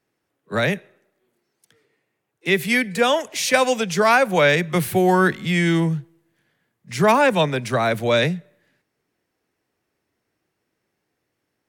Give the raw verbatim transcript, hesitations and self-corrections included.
right? If you don't shovel the driveway before you drive on the driveway,